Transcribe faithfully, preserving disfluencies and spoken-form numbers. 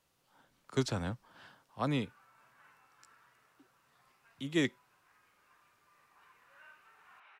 그렇지 않아요? 아니 이게